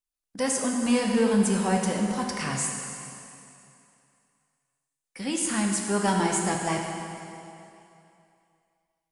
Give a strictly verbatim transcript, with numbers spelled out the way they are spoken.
Das und mehr hören Sie heute im Podcast. Griesheims Bürgermeister bleibt